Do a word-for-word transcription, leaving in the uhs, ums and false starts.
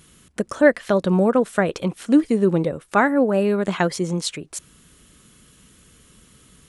The clerk felt a mortal fright and flew through the window, far away over the houses and streets.